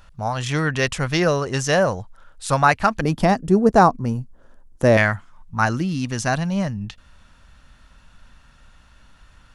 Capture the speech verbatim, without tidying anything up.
Monsieur de Treville is ill, so my company can't do without me. There, my leave is at an end.